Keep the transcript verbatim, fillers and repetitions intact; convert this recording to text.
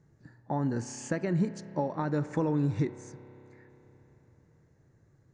on the second hit or other following hits.